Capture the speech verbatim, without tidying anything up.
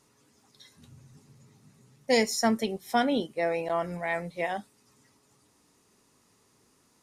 There's something funny going on round here.